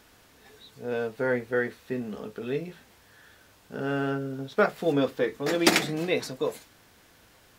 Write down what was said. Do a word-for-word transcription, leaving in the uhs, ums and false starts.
uh, very very thin, I believe. Uh, it's about four mil thick. I'm going to be using this. I've got